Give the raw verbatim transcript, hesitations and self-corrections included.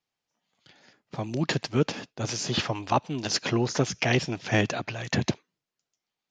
Vermutet wird, dass es sich vom Wappen des Klosters Geisenfeld ableitet.